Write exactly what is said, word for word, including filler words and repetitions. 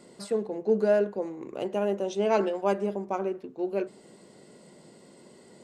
comme Google, comme internet en général, mais on va dire on parlait de Google